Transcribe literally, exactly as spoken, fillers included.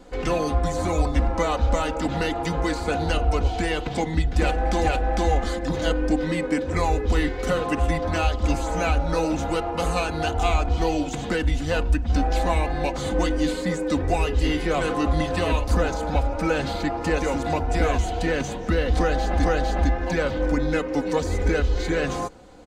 Don't be zoned bye-bye, you make you wish I never there for me. I thought, I thought you ever me the long way perfectly. Now your snot nose wet behind the eye nose. Betty having the trauma, waiting she's the one, yeah, clearing me up. Press my flesh, it guesses my guess, guess back. Fresh, fresh to death whenever I step chest.